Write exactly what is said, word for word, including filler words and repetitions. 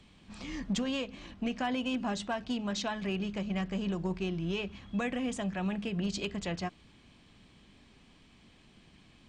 जो ये निकाली गई भाजपा की मशाल रैली कहीं ना कहीं लोगों के लिए बढ़ रहे संक्रमण के बीच एक चर्चा